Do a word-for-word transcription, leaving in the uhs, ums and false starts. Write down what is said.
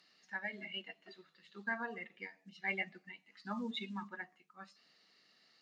väljaheidete suhtes tugev allergia, mis väljendub näiteks nohu, silmapõletiku vastu.